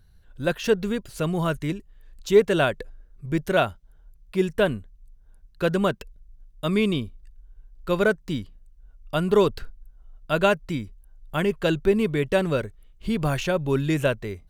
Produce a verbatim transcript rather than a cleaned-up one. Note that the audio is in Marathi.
लक्षद्वीप समूहातील चेतलाट, बित्रा, किल्तन, कदमत, अमिनी, कवरत्ती, अंद्रोथ, अगात्ती आणि कल्पेनी बेटांवर ही भाषा बोलली जाते.